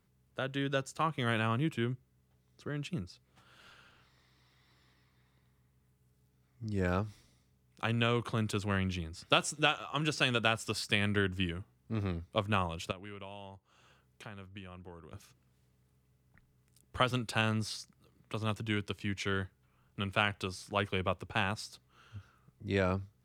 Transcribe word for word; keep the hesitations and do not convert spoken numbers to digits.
that dude that's talking right now on YouTube is wearing jeans. Yeah. I know Clint is wearing jeans. That's that. I'm just saying that that's the standard view mm-hmm. of knowledge that we would all kind of be on board with. Present tense doesn't have to do with the future, and in fact is likely about the past. Yeah.